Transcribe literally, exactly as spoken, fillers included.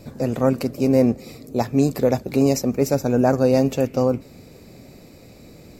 el rol que tienen las micro, las pequeñas empresas a lo largo y ancho de todo el